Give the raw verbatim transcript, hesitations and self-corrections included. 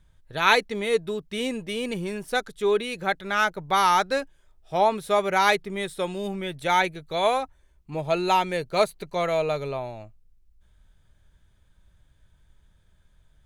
रातिमे दू तीन दिन हिंसक चोरी घटनाक बाद हमसब रातिमे समूहमे जागि कऽ मोहल्लामे गश्त करऽ लगलहुँ।